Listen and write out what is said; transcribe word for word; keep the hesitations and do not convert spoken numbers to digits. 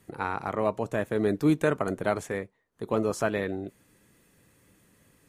a arroba posta F M en Twitter para enterarse de cuándo salen